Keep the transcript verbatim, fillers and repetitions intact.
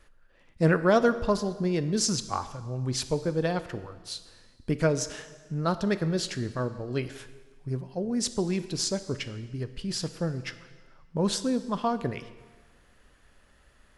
And it rather puzzled me and Missus Boffin when we spoke of it afterwards, because, not to make a mystery of our belief, we have always believed a secretary to be a piece of furniture, mostly of mahogany.